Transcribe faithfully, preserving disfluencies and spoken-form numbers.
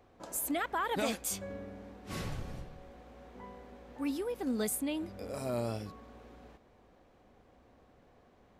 Snap out of it! Were you even listening? Uh...